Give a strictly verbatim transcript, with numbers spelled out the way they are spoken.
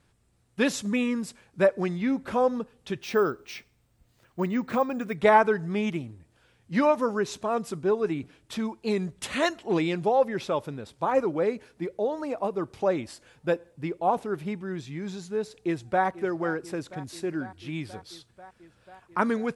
This means that when you come to church, when you come into the gathered meeting, you have a responsibility to intently involve yourself in this. By the way, the only other place that the author of Hebrews uses this is back there where it says, consider Jesus. I mean, with